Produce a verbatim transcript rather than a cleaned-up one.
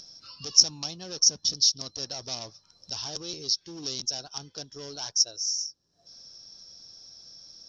With some minor exceptions noted above, the highway is two lanes and uncontrolled access.